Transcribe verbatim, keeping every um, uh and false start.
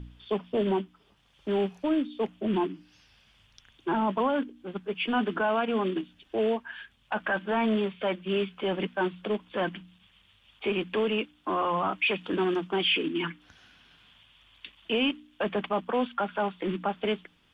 Сухумом и Уфой, Сухумом, была заключена договоренность о оказании содействия в реконструкции территорий общественного назначения. И этот вопрос касался непосредственно